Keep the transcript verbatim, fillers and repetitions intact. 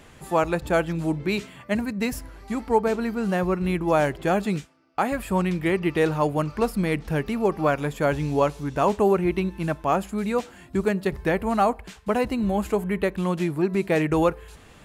wireless charging would be, and with this you probably will never need wired charging. I have shown in great detail how OnePlus made thirty watt wireless charging work without overheating in a past video. You can check that one out, but I think most of the technology will be carried over